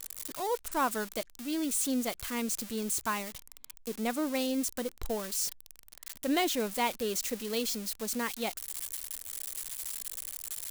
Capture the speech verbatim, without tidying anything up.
An old proverb that really seems at times to be inspired. It never rains, but it pours. The measure of that day's tribulations was not yet